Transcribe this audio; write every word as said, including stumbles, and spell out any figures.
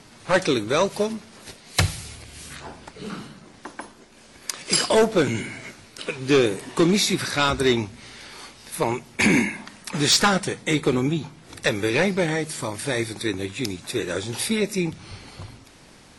Hartelijk welkom. Ik open de commissievergadering van de Staten Economie en Bereikbaarheid van vijfentwintig juni tweeduizend veertien